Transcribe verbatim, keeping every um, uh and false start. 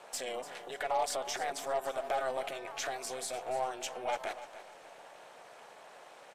Two, you can also transfer over the better looking translucent orange weapon.